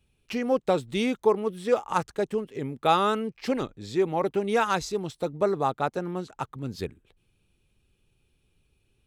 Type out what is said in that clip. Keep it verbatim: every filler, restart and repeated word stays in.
چھُ یِمَو تصدیٖق کوٚرمُت زِ اتھ کتھِ ہُنٛد اِمکان چھُنہٕ زِ موریطانیہ آسہِ مستقبل واقعاتن منٛز اکھ منزل۔